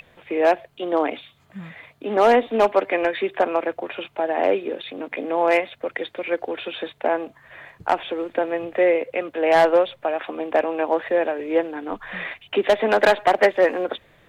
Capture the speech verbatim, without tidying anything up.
sociedad y no es. Y no es no porque no existan los recursos para ello, sino que no es porque estos recursos están absolutamente empleados para fomentar un negocio de la vivienda, ¿no? Quizás en otras partes, en otras